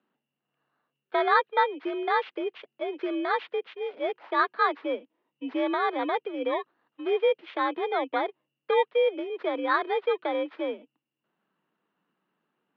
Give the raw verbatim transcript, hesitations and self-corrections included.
કલાત્મક જિમ્નાસ્ટિક્સ એ જિમ્નાસ્ટિક્સની એક શાખા છે જેમાં રમતવીરો વિવિધ સાધનો પર ટૂંકી દિનચર્યા રજૂ કરે છે.